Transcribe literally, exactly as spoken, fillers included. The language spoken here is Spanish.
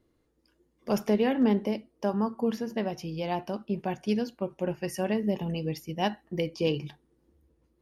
Posteriormente tomó cursos de bachillerato impartidos por profesores de la Universidad de Yale.